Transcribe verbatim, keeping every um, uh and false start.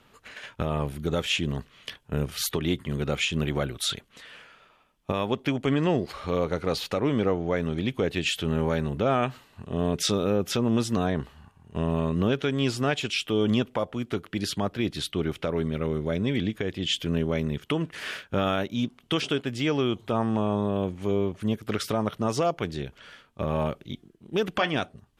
в годовщину, в столетнюю годовщину революции. Вот ты упомянул как раз Вторую мировую войну, Великую Отечественную войну. Да, цену мы знаем. Но это не значит, что нет попыток пересмотреть историю Второй мировой войны, Великой Отечественной войны. В том, и то, что это делают там в, в некоторых странах на Западе, это понятно.